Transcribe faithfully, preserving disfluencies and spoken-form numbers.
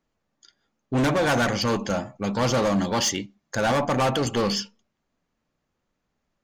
Una vegada resolta la cosa del negoci, quedava per altres dos.